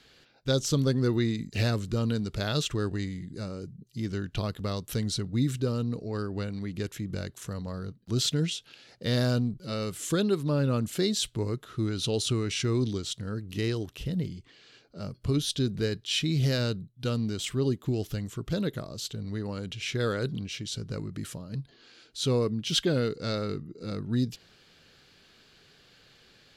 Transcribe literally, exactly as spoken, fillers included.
That's something that we have done in the past, where we uh, either talk about things that we've done or when we get feedback from our listeners. And a friend of mine on Facebook, who is also a show listener, Gail Kenny, uh, posted that she had done this really cool thing for Pentecost, and we wanted to share it, and she said that would be fine. So I'm just going to uh, uh, read